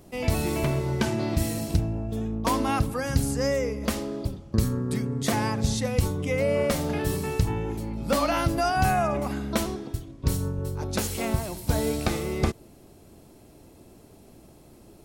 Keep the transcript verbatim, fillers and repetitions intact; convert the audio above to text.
All my friends say, do try to shake it. Lord, I know I just can't fake it.